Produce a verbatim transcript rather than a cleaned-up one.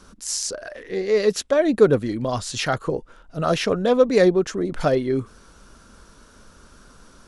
It's, it's very good of you, Master Shackle, and I shall never be able to repay you.